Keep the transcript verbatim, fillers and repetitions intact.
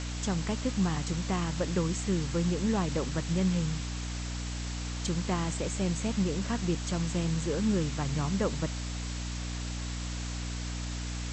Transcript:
trong cách thức mà chúng ta vẫn đối xử với những loài động vật nhân hình. Chúng ta sẽ xem xét những khác biệt trong gen giữa người và nhóm động vật.